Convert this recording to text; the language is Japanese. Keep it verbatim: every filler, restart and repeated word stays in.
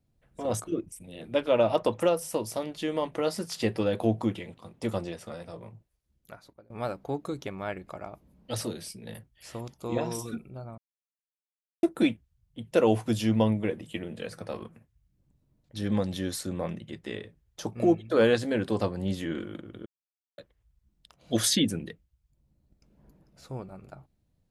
まあ、そそうですね。だから、あと、プラス、そう、さんじゅうまんプラスチケット代、航空券かっていう感じですかね、多分。う。あ、そうか。でもまだ航空券もあるから、あ、そうですね。相当安だな。くい行ったら往復じゅうまんぐらいできるんじゃないですか、多分。じゅうまん、十数万で行けて、直うん。行便とかやり始めると多分にじゅう、オフシーズンで。そうなんだ。